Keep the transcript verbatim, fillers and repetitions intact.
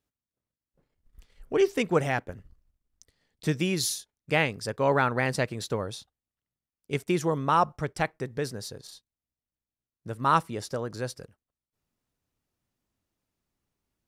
What do you think would happen to these gangs that go around ransacking stores if these were mob-protected businesses? The mafia still existed.